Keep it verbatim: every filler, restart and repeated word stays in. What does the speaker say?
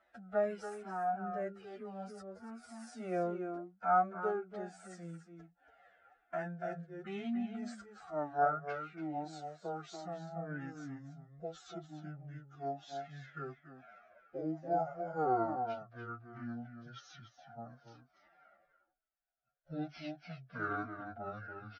They sang that he was concealed under the sea, and that being discovered he was for some reason, possibly because he had overheard their guilty secret, put together by his